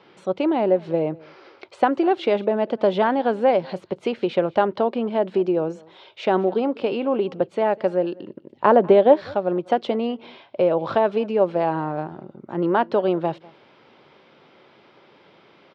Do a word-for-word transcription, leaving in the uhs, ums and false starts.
הסרטים האלה, ושמתי לב שיש באמת את הז'אנר הזה, הספציפי של אותם talking head videos, שאמורים כאילו להתבצע כזה על הדרך, אבל מצד שני, עורכי הוידאו והאנימטורים וה...